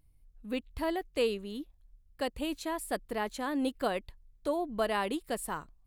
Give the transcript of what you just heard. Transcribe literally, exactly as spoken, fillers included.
विठ्ठल तेंवि कथेच्या सत्राच्या निकट तो बराडि कसा